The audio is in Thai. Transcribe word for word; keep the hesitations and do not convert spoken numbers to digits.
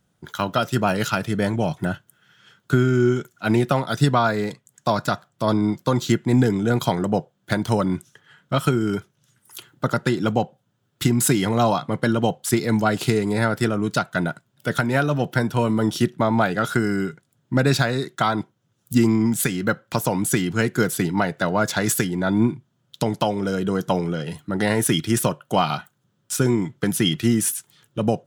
เขาก็อธิบายคล้ายที่แบงค์บอกนะคืออันนี้ต้องอธิบายต่อจากตอนต้นคลิปนิดหนึ่งเรื่องของระบบแพนโทนก็คือปกติระบบพิมพ์สีของเราอ่ะมันเป็นระบบ ซี เอ็ม วาย เค ไงฮะที่เรารู้จักกันอ่ะแต่ครั้งนี้ระบบแพนโทนมันคิดมาใหม่ก็คือไม่ได้ใช้การยิงสีแบบผสมสีเพื่อให้เกิดสีใหม่แต่ว่าใช้สีนั้นตรงๆเลยโดยตรงเลยมันก็ให้สีที่สดกว่าซึ่งเป็นสีที่ระบบ